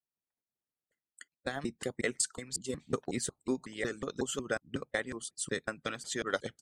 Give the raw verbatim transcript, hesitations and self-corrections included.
Sam y Capital Games hizo uso del uso durante varios de sus canciones exploratorias.